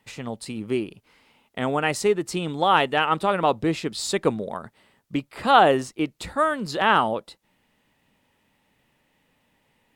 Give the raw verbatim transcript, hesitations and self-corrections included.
national T V. And when I say the team lied, that I'm talking about Bishop Sycamore, because it turns out